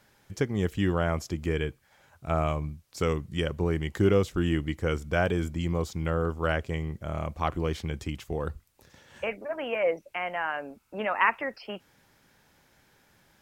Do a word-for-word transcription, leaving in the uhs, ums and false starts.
It took me a few rounds to get it. Um, so yeah, believe me, kudos for you, because that is the most nerve wracking, uh, population to teach for. It really is. And, um, you know, after teaching